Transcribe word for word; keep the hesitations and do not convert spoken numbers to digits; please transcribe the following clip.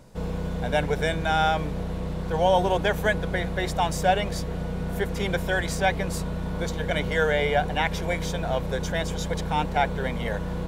And then within, um, they're all a little different based on settings, fifteen to thirty seconds, this you're going to hear a, an actuation of the transfer switch contactor in here.